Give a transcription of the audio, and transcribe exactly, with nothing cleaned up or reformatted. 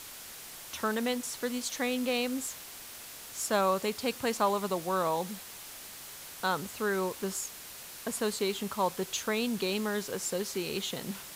tournaments for these train games. So they take place all over the world um, through this association called the Train Gamers Association.